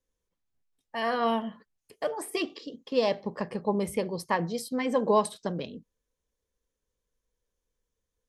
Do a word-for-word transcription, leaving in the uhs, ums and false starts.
Ah, eu não sei que, que época que eu comecei a gostar disso, mas eu gosto também.